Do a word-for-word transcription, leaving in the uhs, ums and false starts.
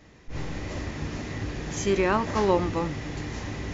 сериал коломбо